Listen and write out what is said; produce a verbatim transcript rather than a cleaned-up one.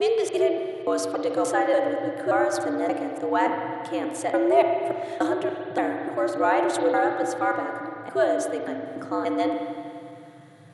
In this unit was for decided with the cars phonetic and the wagon camp set from there. For a hundred third horse riders were up as far back as they could climb, and then